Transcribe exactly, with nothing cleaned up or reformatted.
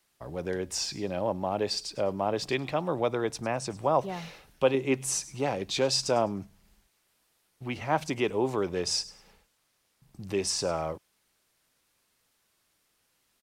or whether it's, you know, a modest, uh, modest income, or whether it's massive wealth. Yeah. But it, it's, yeah, it just, um, we have to get over this, this, uh,